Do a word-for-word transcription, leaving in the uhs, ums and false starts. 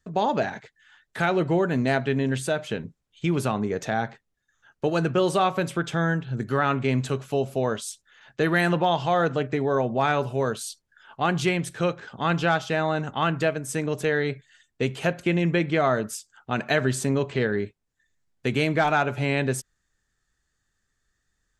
the ball back. Kyler Gordon nabbed an interception. He was on the attack. But when the Bills offense returned, the ground game took full force. They ran the ball hard like they were a wild horse. On James Cook, on Josh Allen, on Devin Singletary, they kept getting big yards on every single carry. The game got out of hand as